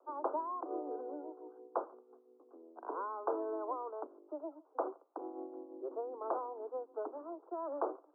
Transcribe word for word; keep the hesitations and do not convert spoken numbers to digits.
I got you. I really wanna stay. You came along at just the right time.